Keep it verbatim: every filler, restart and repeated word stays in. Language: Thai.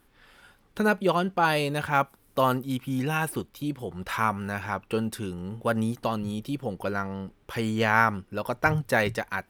ถ้านับย้อนไปนะครับตอน อี พี ล่าสุดที่ผมทำนะครับจนถึงวันนี้ตอนนี้ที่ผมกำลังพยายามแล้วก็ตั้งใจจะอัด